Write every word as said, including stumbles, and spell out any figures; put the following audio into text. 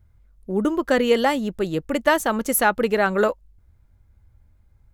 உடும்பு கறி எல்லாம் இப்ப எப்படித்தான் சமைச்சு சாப்பிடுகிறாங்களோ?